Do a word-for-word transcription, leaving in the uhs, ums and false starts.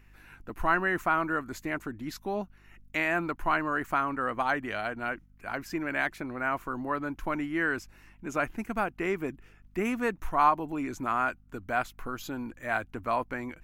the primary founder of the Stanford D-School and the primary founder of IDEA. And I, I've seen him in action now for more than twenty years. And as I think about David, David probably is not the best person at developing